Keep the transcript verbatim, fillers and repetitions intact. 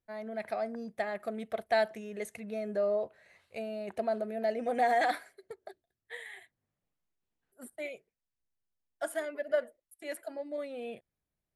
en una cabañita con mi portátil, escribiendo, eh, tomándome una limonada. Sí, o sea, en verdad, sí es como muy,